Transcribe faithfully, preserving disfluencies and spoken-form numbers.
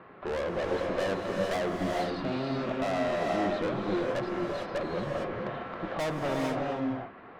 that was developed by the same uh, user who requested this plugin. We called them